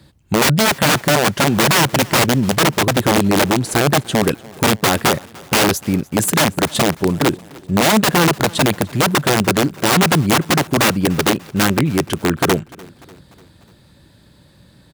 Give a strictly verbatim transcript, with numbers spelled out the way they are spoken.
மத்திய கிழக்கு மற்றும் வட ஆப்பிரிக்காவின் இதர பகுதிகளில் நிலவும் சண்டைச் சூழல், குறிப்பாக பாலஸ்தீன் இஸ்ரேல் பிரச்சினை போன்று நீண்டகால பிரச்சினைக்கு தீர்வு காண்பதில் தாமதம் ஏற்படக்கூடாது என்பதை நாங்கள் ஏற்றுக்கொள்கிறோம்.